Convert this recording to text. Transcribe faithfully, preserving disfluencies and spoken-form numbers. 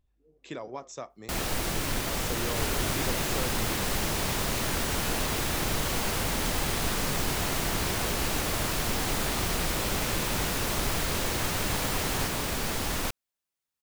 Killer, what's up, man?